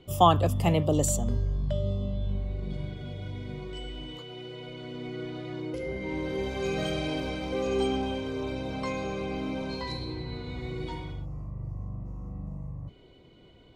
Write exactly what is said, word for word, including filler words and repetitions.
font of cannibalism.